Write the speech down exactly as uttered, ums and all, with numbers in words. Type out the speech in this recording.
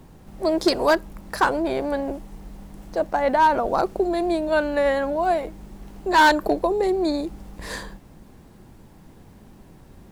มึงคิดว่าครั้งนี้มันจะไปได้หรอวะกูไม่มีเงินเลยเว้ยงานกูก็ไม่มี